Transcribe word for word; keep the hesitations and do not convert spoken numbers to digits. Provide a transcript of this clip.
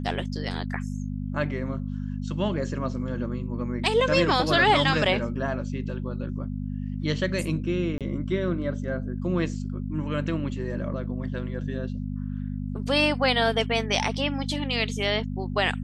acá lo estudian acá. Ah, que supongo que debe ser más o menos lo mismo. Como es lo mismo, solo es el nombre. Pero claro, sí, tal cual, tal cual. ¿Y allá en qué, en qué universidad? ¿Cómo es? Porque no tengo mucha idea, la verdad, cómo es la universidad allá. Pues bueno, depende. Aquí hay muchas universidades, bueno,